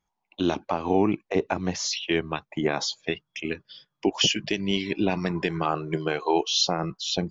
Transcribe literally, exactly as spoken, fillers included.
La parole est à Monsieur Matthias Fekl, pour soutenir l'amendement numéro cent cinquante-trois.